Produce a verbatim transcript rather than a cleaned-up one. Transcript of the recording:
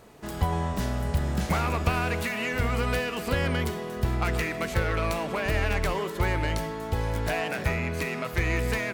Well, my body could use a little slimming. I keep my shirt on when I go swimming, and I hate seeing my face in